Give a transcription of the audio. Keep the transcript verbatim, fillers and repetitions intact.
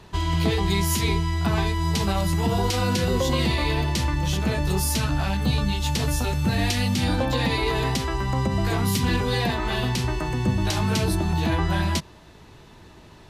K D C aj u nás volali už nie je, už preto sa ani nič podstatné neudeje. Kam smerujeme, tam raz budeme.